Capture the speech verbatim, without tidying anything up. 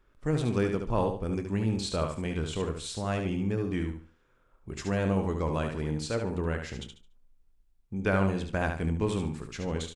Presently the pulp and the green stuff made a sort of slimy mildew, which ran over Golightly in several directions, down his back and bosom for choice.